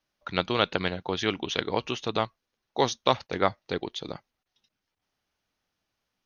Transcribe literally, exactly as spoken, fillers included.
Akna tunnetamine koos julgusega otsustada, koos tahtega tegutseda.